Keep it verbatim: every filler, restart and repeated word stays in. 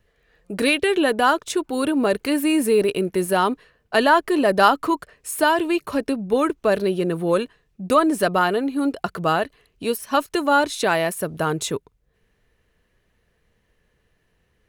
Greater Ladakh چھُ پوٗرٕ مرکزی زیر انتظام علاقہٕ لداخُک ساروِی کھۄتہٕ بوٚڑ پرنہٕ یِنہٕ وول دۄن زبانن ہُنٛد اخبار یُس ہفتہٕ وار شایع سپدان چھُ۔